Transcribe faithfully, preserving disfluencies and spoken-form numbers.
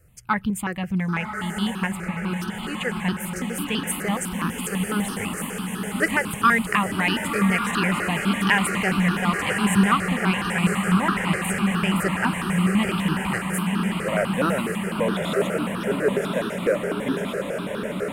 Arkansas Governor Mike Beebe has proposed future cuts to the state's sales tax for groceries. The cuts aren't outright in next year's budget, as the governor felt it was not the right time for more cuts in the face of upcoming Medicaid cuts. What I've done is propose a system to trigger this tax together.